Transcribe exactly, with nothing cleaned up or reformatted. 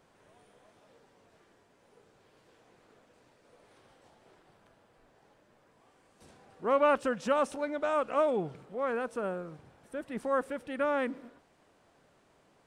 Robots are jostling about. Oh, boy, that's a fifty-four fifty-nine.